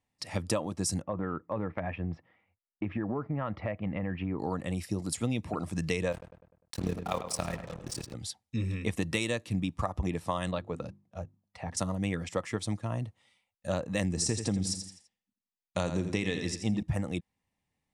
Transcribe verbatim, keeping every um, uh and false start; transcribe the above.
have dealt with this in other other fashions. If you're working on tech and energy or in any field, it's really important for the data to live outside of the systems. Mm-hmm. If the data can be properly defined, like with a, a taxonomy or a structure of some kind, uh, then the, the systems, systems uh, the data is independently